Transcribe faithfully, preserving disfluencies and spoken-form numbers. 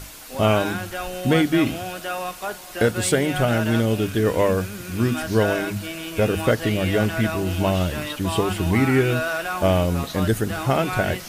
Um, maybe. At the same time, we know that there are roots growing that are affecting our young people's minds through social media um, and different contact